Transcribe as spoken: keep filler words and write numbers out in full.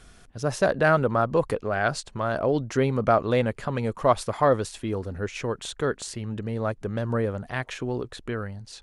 As I sat down to my book at last, my old dream about Lena coming across the harvest field in her short skirt seemed to me like the memory of an actual experience.